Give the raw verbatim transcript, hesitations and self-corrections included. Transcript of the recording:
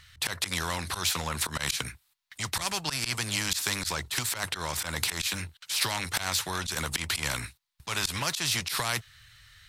protecting your own personal information. You probably even use things like two-factor authentication, strong passwords, and a V P N. But as much as you try